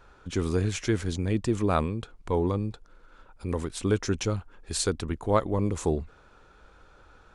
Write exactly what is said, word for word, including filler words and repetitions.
Much of the history of his native land, Poland, and of its literature is said to be quite wonderful.